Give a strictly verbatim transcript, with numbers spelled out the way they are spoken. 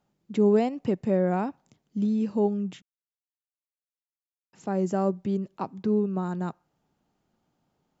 Joan Pereira Lee Wung Faisal Bin Abdul Manap